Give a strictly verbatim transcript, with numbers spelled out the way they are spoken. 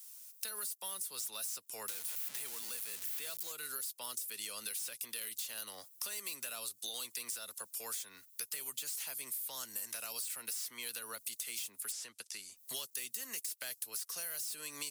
Their response was less supportive. They were livid. They uploaded a response video on their secondary channel, claiming that I was blowing things out of proportion, that they were just having fun, and that I was trying to smear their reputation for sympathy. What they didn't expect was Clara suing me